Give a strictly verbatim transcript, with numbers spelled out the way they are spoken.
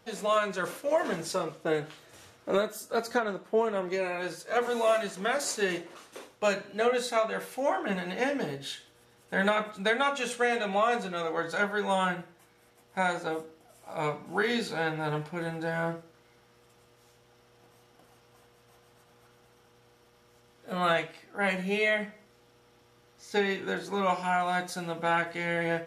These lines are forming something, and that's that's kind of the point I'm getting at. Is every line is messy, but notice how they're forming an image. They're not they're not just random lines. In other words, every line has a a reason that I'm putting down. And like right here, see, there's little highlights in the back area.